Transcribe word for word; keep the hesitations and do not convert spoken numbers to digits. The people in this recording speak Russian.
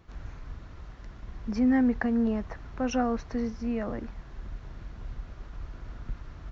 динамика нет пожалуйста сделай